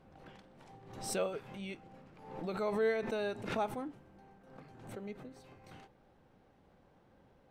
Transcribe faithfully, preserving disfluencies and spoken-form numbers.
So you look over at the, the platform for me, please.